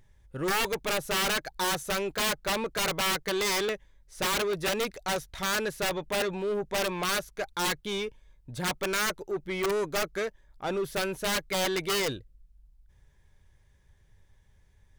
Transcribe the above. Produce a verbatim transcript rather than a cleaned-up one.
रोग प्रसारक आशंका कम करबाक लेल सार्वजनिक स्थानसभपर मुँहपर मास्क आकि झँपनाक उपयोगक अनुशंसा कयल गेल।